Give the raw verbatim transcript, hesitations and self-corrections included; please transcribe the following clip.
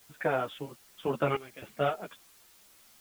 que surt, surten en aquesta